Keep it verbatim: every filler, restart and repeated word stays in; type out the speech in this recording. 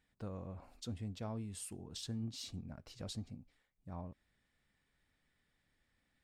的证券交易所申请啊，提交申请要